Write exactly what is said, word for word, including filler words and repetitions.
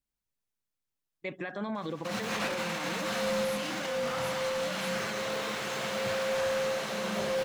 De plátano maduro, porque este es un tipo de maduro. Sí, pero no sabía.